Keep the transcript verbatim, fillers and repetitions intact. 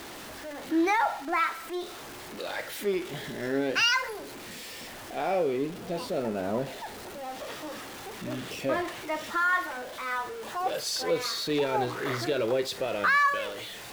No, black feet. Black feet. All right. Owie. Owie? That's not an owie. Okay. The paws are owie. Let's let's see on his. He's got a white spot on his belly.